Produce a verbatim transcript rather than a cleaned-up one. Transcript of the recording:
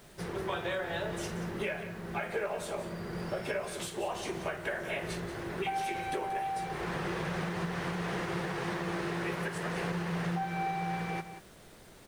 With my bare hands? Yeah, I could also. I could also squash you with my bare hands. You see me doing that.